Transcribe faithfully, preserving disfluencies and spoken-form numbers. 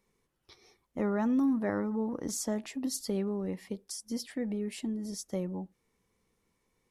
A random variable is said to be stable if its distribution is stable.